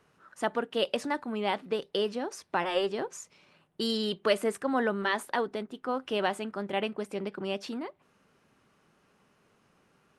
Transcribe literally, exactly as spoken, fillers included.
O sea, porque es una comunidad de ellos, para ellos, y pues es como lo más auténtico que vas a encontrar en cuestión de comida china.